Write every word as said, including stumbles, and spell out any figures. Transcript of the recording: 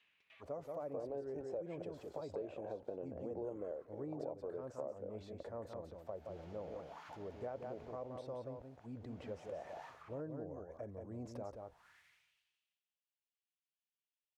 With our fighting spirit, we don't just fight battles, we win them. Marines are constant our nation's counsel to fight the unknown. Through adaptable problem solving, we do just that. Learn more at marines dot com.